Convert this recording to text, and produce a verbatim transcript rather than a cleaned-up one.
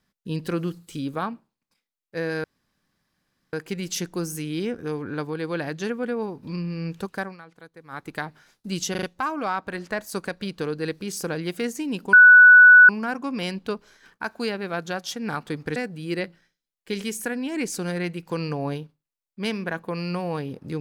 introduttiva eh, che dice così, lo- la volevo leggere, volevo mm, toccare un'altra tematica. Dice: Paolo apre il terzo capitolo dell'Epistola agli Efesini con un argomento a cui aveva già accennato in precedenza, a dire che gli stranieri sono eredi con noi, membra con noi di un